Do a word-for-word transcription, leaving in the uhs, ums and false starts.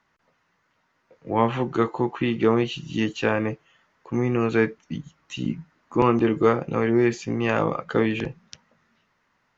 Wavuga ko kwiga muri iki gihe cyane kuminuza bitigonderwa na buri wese ntiyaba akabije.